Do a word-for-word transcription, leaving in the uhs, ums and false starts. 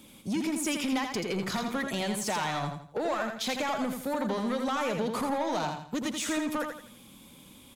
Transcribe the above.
You can stay connected in comfort and style. Or check out an affordable and reliable Corolla with a trim for